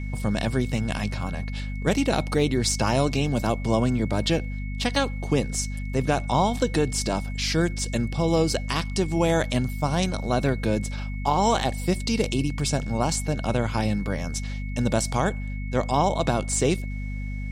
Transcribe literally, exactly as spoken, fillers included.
From everything iconic. Ready to upgrade your style game without blowing your budget? Check out Quince. They've got all the good stuff, shirts and polos, activewear and fine leather goods, all at fifty to eighty percent less than other high-end brands. And the best part? They're all about safe,